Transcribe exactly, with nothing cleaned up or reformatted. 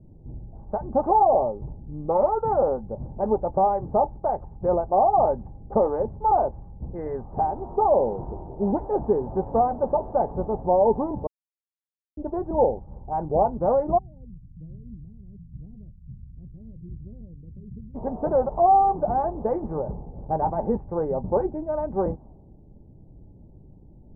Santa Claus murdered, and with the prime suspect still at large, Christmas is cancelled. Witnesses describe the suspects as a small group of individuals, and one very large, very managed rabbit. Authorities warn that they should be considered armed and dangerous, and have a history of breaking and entering